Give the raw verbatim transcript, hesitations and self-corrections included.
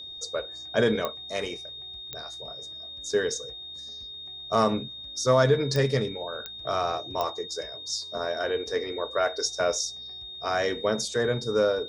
but I didn't know anything math-wise, man. Seriously. Um, so I didn't take any more uh, mock exams. I, I didn't take any more practice tests. I went straight into the